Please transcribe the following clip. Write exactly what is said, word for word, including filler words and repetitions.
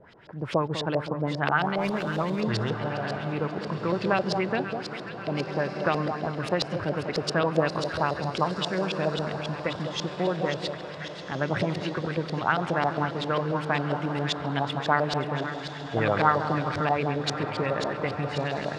de focus gelegd op mensen aannemen in loondienst, uh, hier ook op kantoor te laten zitten. En ik uh, kan uh, bevestigen dat ik hetzelfde heb als het gaat om klantenservice. We hebben dan ook zo'n technische supportdesk. Nou, we hebben geen fysieke producten om aan te raken, maar het is wel heel fijn dat die mensen gewoon naast elkaar zitten en ja. elkaar ook kunnen begeleiden in een stukje technische